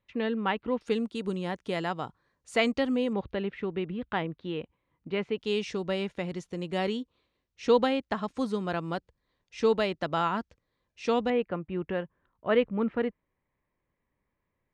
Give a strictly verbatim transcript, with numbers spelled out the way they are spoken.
national micro film کی بنیاد کے علاوہ سینٹر میں مختلف شعبے بھی قائم کیے جیسے کہ شعبہ فہرست نگاری، شعبہ تحفظ و مرمت، شعبہ طباعت، شعبہ کمپیوٹر اور ایک منفرد